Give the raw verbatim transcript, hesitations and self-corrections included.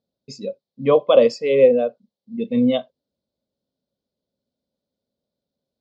Yo para esa edad, yo tenía